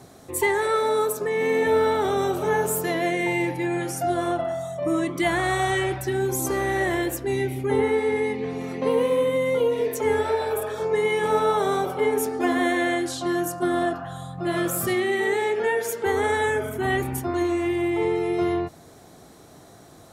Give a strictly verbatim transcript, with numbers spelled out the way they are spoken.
Tells me of a Savior's love who died to set me free. He tells me of His precious blood, the sinner's perfect plea.